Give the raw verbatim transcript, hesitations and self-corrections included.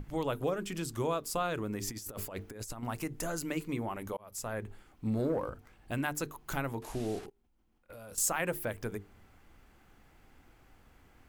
people were like, why don't you just go outside when they see stuff like this? I'm like, it does make me want to go outside more. And that's a kind of a cool uh, side effect of the